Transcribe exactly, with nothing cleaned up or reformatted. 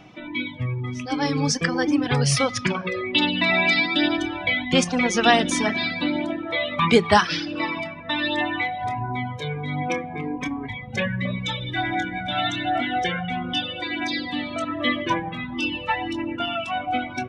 Слова и музыка Владимира Высоцкого. Песня называется «Беда».